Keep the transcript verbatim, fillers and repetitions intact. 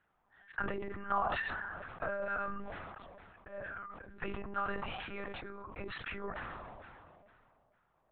and they did not um, uh, they did not adhere to its pure